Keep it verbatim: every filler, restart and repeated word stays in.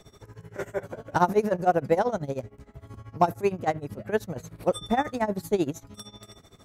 I've even got a bell in here. My friend gave me for Christmas. Well, apparently overseas,